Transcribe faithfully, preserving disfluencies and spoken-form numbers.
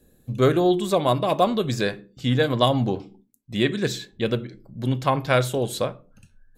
böyle olduğu zaman da adam da bize hile mi lan bu diyebilir. Ya da bunu tam tersi olsa